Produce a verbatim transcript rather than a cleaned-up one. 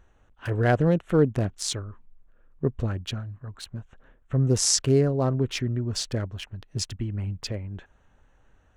I rather inferred that, sir, replied John Rokesmith, from the scale on which your new establishment is to be maintained.